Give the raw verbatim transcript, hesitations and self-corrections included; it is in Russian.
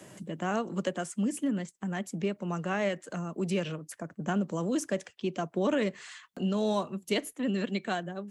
тебе, да, вот эта осмысленность, она тебе помогает э, удерживаться как-то, да, на плаву, искать какие-то опоры, но в детстве наверняка, да,